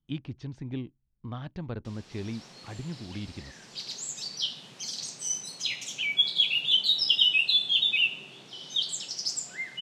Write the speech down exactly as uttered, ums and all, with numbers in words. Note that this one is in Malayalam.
ഈ കിച്ചൺ സിങ്കിൽ നാറ്റം പരത്തുന്ന ചെളി അടിഞ്ഞുകൂടിയിരിക്കുന്നു.